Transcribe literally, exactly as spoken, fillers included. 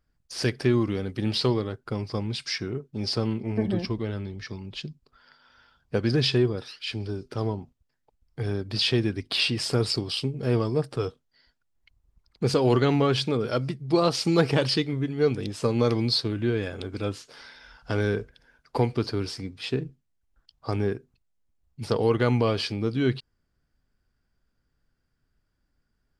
sekteye uğruyor. Yani bilimsel olarak kanıtlanmış bir şey o. İnsanın Hı umudu hı. çok önemliymiş onun için. Ya bir de şey var. Şimdi tamam, e, bir şey dedik. Kişi isterse olsun. Eyvallah da. Mesela organ bağışında da. Ya bir- bu aslında gerçek mi bilmiyorum da. insanlar bunu söylüyor yani. Biraz hani komplo teorisi gibi bir şey. Hani mesela organ bağışında diyor ki